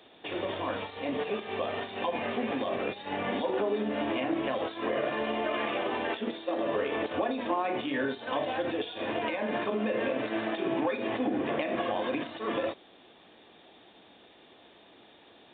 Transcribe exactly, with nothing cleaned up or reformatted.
To the hearts and taste buds of food lovers, locally and elsewhere. To celebrate twenty-five years of tradition and commitment to great food and quality service.